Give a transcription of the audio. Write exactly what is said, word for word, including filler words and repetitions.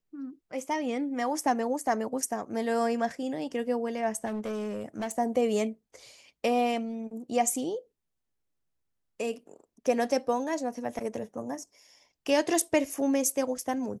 Mm, Está bien, me gusta, me gusta, me gusta. Me lo imagino y creo que huele bastante, bastante bien. Em, y así, eh, que no te pongas, no hace falta que te los pongas. ¿Qué otros perfumes te gustan mucho?